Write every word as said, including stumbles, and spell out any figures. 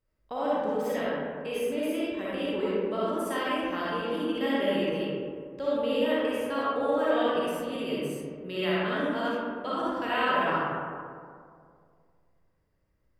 और दूसरा, इसमें से फटे हुए बहुत सारे धागे भी निकल रहे थे। तो मेरा इसका ओवरऑल एक्सपीरियंस, मेरा अनुभव बहुत खराब रहा।